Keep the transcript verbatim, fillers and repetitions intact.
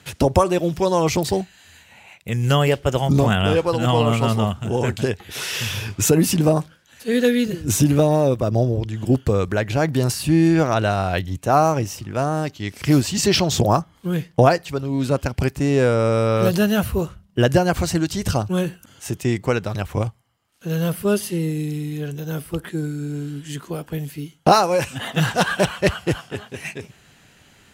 T'en parles des ronds-points dans la chanson ? Et non, il n'y a pas de rond-point. Il n'y a pas de rond-point dans la chanson. Non, non. Bon, ok. Salut Sylvain. Salut David. Sylvain, bah, membre du groupe Black Jack, bien sûr, à la guitare, et Sylvain qui écrit aussi ses chansons. Hein. Oui. Ouais, tu vas nous interpréter. Euh... La dernière fois. La dernière fois, c'est le titre ? Ouais. C'était quoi la dernière fois ? La dernière fois, c'est la dernière fois que j'ai couru après une fille. Ah ouais.